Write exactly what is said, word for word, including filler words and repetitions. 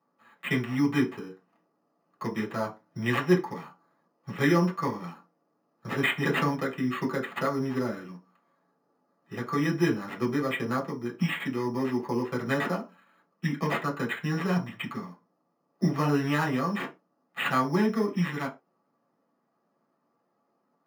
Księgi Judyty. Kobieta niezwykła, wyjątkowa, ze świecą takiej szukać w całym Izraelu. Jako jedyna zdobywa się na to, by iść do obozu Holofernesa i ostatecznie zabić go, uwalniając całego Izraela.